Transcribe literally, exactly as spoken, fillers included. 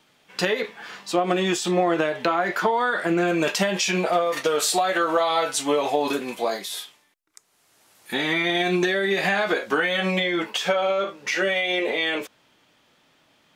tape. So I'm going to use some more of that die core, and then the tension of the slider rods will hold it in place. And there you have it, brand new tub, drain, and